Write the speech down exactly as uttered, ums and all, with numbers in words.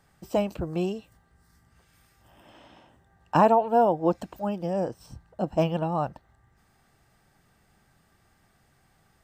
The same for me. I don't know what the point is of hanging on.